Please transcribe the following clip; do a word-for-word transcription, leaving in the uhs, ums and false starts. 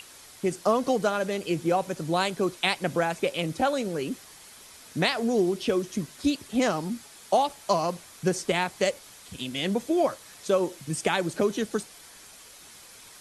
His uncle Donovan is the offensive line coach at Nebraska, and tellingly, Matt Rhule chose to keep him off of the staff that came in before. So this guy was coaching for